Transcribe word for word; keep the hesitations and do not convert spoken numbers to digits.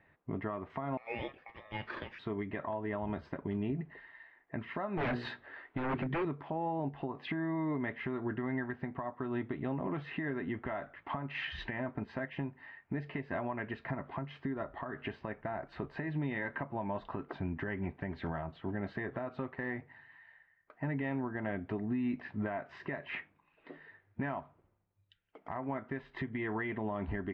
We'll draw the final so we get all the elements that we need. And from this, you know, we can do the pull and pull it through, make sure that we're doing everything properly, but you'll notice here that you've got punch, stamp, and section. In this case, I want to just kind of punch through that part just like that. So it saves me a couple of mouse clicks and dragging things around. So we're going to say that that's okay. And again, we're going to delete that sketch. Now, I want this to be arrayed along here